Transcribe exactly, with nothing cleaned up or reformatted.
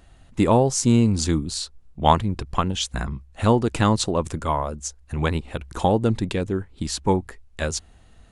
The all-seeing Zeus, wanting to punish them, held a council of the gods, and when he had called them together, he spoke as